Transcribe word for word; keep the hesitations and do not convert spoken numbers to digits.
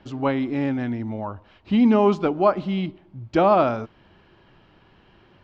his way in anymore. He knows that what he does